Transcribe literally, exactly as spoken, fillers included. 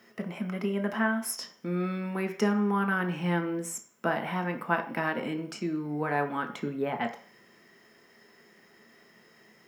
been hymnody in the past? Mm, we've done one on hymns, but haven't quite got into what I want to yet.